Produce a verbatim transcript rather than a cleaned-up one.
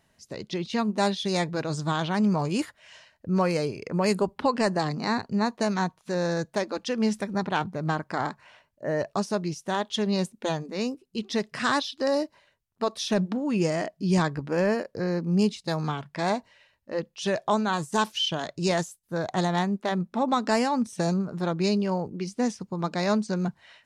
Czyli ciąg dalszy jakby rozważań moich, mojej, mojego pogadania na temat tego, czym jest tak naprawdę marka osobista, czym jest branding i czy każdy potrzebuje jakby mieć tę markę, czy ona zawsze jest elementem pomagającym w robieniu biznesu, pomagającym